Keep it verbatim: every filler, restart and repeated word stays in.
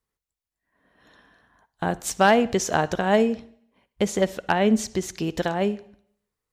A zwei bis A drei, S F eins bis G drei,